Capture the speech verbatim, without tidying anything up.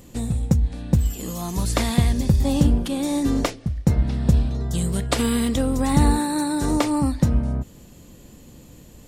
You almost had me thinking you were turned around.